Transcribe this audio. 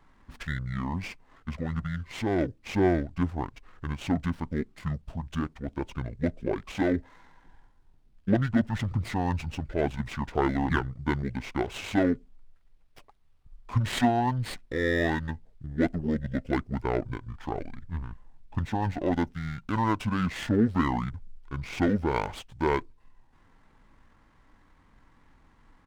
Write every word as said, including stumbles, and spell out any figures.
fifteen years is going to be so, so different, and it's so difficult to predict what that's going to look like. So, let me go through some concerns and some positives here, Tyler, and then, then we'll discuss. So, concerns on what the world would look like without net neutrality. Mm-hmm. Concerns are that the internet today is so varied and so vast that